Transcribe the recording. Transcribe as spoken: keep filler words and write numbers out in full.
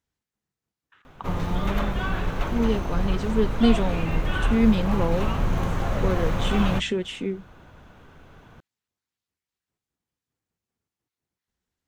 哦，物业管理就是那种居民楼或者居民社区。